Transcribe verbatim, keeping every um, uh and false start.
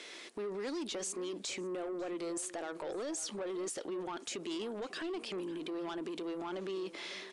We really just need to know what it is that our goal is, what it is that we want to be. What kind of community do we want to be? Do we want to be